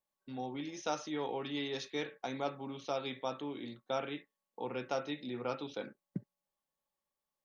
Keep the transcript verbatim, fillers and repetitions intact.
Mobilizazio horiei esker, hainbat buruzagi patu hilgarri horretatik libratu zen.